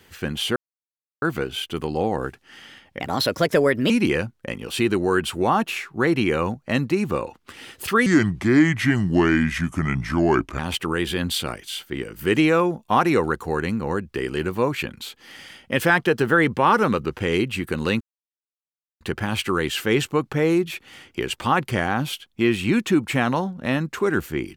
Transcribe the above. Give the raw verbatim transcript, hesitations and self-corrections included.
and service to the Lord. And also click the word media, and you'll see the words watch, radio, and Devo. Three engaging ways you can enjoy Pastor Ray's insights via video, audio recording, or daily devotions. In fact, at the very bottom of the page, you can link to Pastor Ray's Facebook page, his podcast, his YouTube channel, and Twitter feed.